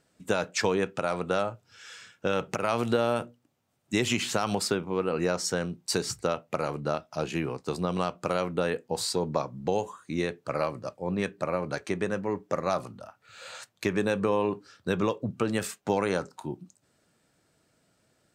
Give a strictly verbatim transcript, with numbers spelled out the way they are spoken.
Čo je pravda? Pravda, Ježiš sám o sebe povedal, ja som cesta, pravda a život. To znamená, pravda je osoba. Boh je pravda. On je pravda. Keby nebol pravda, keby nebol, nebylo úplne v poriadku,